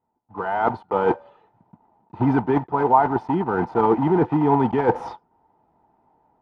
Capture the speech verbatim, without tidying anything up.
grabs, but he's a big play wide receiver. And so even if he only gets